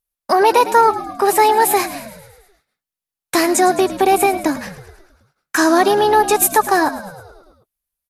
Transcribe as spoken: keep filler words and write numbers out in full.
おめでとうございます。誕生日プレゼント、変わり身の術とか、